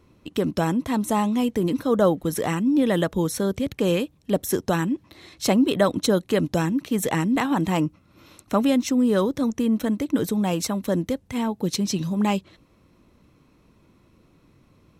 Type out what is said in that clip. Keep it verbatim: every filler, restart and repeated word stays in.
Kiểm toán tham gia ngay từ những khâu đầu của dự án như là lập hồ sơ thiết kế, lập dự toán, tránh bị động chờ kiểm toán khi dự án đã hoàn thành. Phóng viên Trung Hiếu thông tin phân tích nội dung này trong phần tiếp theo của chương trình hôm nay.